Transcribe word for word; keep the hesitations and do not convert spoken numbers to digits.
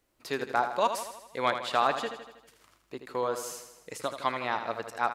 to the back box, it won't charge it because it's not coming out of its out